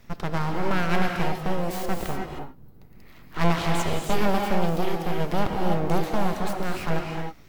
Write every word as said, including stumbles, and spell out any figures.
وتضعهما على طرفي الصدر على حاشيتها التي من جهة الرداء من داخل وتصنع حلقة